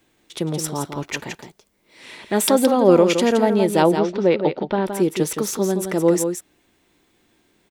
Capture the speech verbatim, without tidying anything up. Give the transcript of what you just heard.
ešte musela počkať. Nasledovalo rozčarovanie z augustovej okupácie Československa vojsk